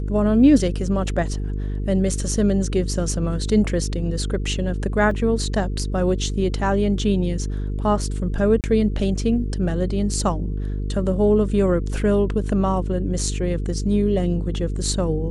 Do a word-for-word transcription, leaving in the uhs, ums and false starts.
The one on music is much better, and Mister Simmons gives us a most interesting description of the gradual steps by which the Italian genius passed from poetry and painting to melody and song, till the whole of Europe thrilled with the marvel and mystery of this new language of the soul.